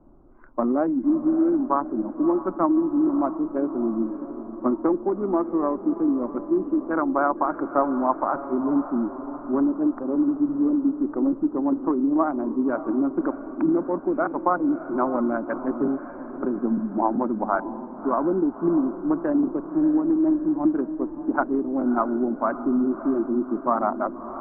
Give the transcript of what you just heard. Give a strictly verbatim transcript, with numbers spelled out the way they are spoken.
wallahi injiniyoyin ba su nan kuma ka samu injiniyan ma sai kai sai ban san ko dai masu rawa sun sanya ba sai shekaran baya fa aka samu ma fa aka yi lanci wani ɗan ƙaramin jirgi wanda yake kamar shi kamar toy ne ma a Najeriya sannan suka na farko da aka fara yi shi na wannan ƙarƙashin President Muhammadu Buhari to abin da shi ne mutane fa tun wani nineteen hundred fa suke haɗa irin wannan abubuwan fa a cikin yanzu yake fara haɗa